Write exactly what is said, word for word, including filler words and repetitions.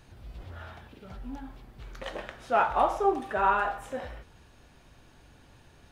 So I also got